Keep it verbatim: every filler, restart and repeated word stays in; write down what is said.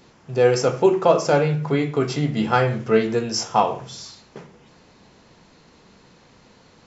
there is a food court selling Kuih Kochi behind Braiden's house